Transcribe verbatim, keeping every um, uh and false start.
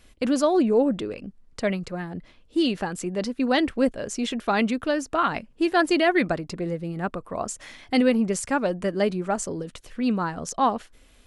It was all your doing." Turning to Anne, "He fancied that if you went with us he should find you close by. He fancied everybody to be living in Uppercross, and when he discovered that Lady Russell lived three miles off—"